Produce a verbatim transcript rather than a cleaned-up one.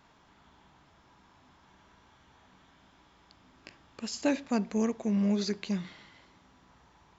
поставь подборку музыки